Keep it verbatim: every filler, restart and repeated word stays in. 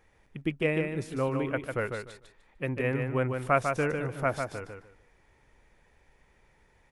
It began slowly at first, and then went faster and faster.